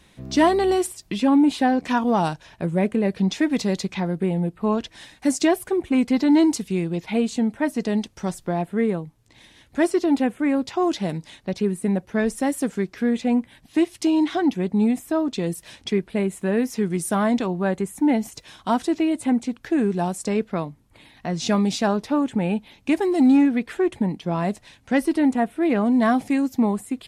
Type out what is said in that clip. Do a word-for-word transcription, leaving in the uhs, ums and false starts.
Journalist Jean-Michel Carrois, a regular contributor to Caribbean Report, has just completed an interview with Haitian President Prosper Avril. President Avril told him that he was in the process of recruiting fifteen hundred new soldiers to replace those who resigned or were dismissed after the attempted coup last April. As Jean-Michel told me, given the new recruitment drive, President Avril now feels more secure.